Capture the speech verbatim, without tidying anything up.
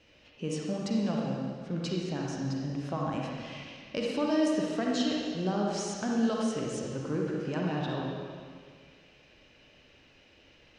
His haunting novel from two thousand five. It follows the friendship, loves and losses of a group of young adults